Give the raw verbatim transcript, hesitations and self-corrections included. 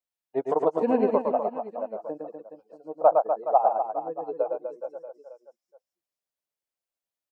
Le informazioni riportate sono tratte dai vari